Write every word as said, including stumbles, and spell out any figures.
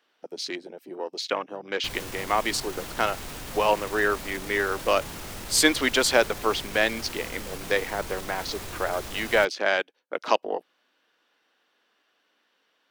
of the season, if you will, the Stonehill, Michigan game. Obviously, that's kind of well in the rear view mirror, but since we just had the first men's game and they had their massive crowd, you guys had a couple of